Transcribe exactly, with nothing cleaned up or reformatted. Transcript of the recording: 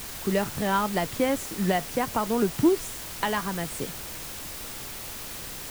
Couleur très rare de la pièce, la pierre pardon, le pousse à la ramasser.